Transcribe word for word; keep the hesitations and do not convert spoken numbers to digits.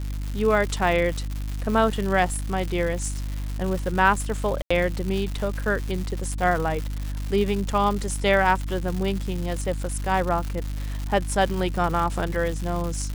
You are tired. Come out and rest, my dearest." And with a masterful air Demi took her into the starlight, leaving Tom to stare after them, winking as if a skyrocket had suddenly gone off under his nose.